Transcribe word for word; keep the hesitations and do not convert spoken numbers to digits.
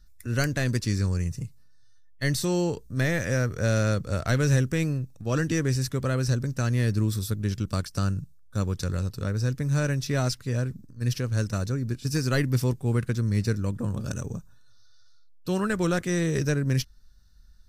Run time पे चीज़ें हो रही थी. एंड सो मैं I was helping volunteer basis के ऊपर. आई वाज हेल्पिंग तानिया इदरूस, उस वक्त डिजिटल पाकिस्तान का वो चल रहा था, तो I was helping her and she asked कि यार मिनिस्ट्री ऑफ हेल्थ आ जाओ. This is right before Covid का जो मेजर लॉकडाउन वगैरह हुआ. तो उन्होंने बोला कि इधर मिनिस्ट्री